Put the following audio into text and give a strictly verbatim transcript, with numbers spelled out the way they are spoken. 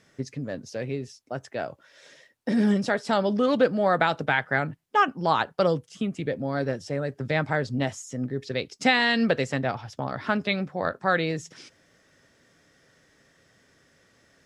He's convinced. So he's, let's go. And starts telling him a little bit more about the background. Not a lot, but a teensy bit more, that say like the vampires nest in groups of eight to ten, but they send out smaller hunting por- parties.